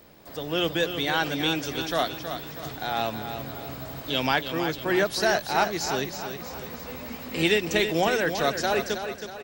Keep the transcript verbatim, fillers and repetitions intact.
It's a little bit beyond the means of the truck. Um, you know, my crew was pretty upset, obviously. He didn't take one of their trucks out. He took